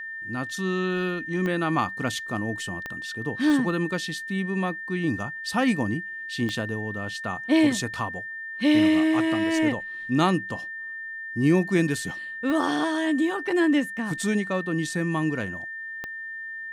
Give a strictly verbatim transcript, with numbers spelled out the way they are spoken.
夏有名なまあクラシックカーのオークションあったんですけど、はい、そこで昔スティーブ・マックイーンが最後に新車でオーダーしたポルシェターボっていうのがあったんですけど、なんとにおくえんですよ。うわー、におくなんですか。普通に買うとにせんまんぐらいの